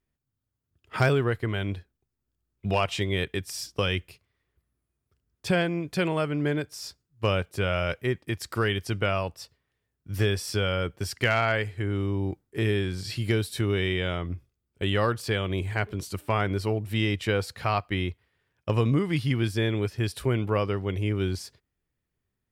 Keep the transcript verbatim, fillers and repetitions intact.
Highly recommend watching it. It's like ten, eleven minutes, but uh, it it's great. It's about this uh, this guy who is he goes to a um, a yard sale and he happens to find this old V H S copy of a movie he was in with his twin brother when he was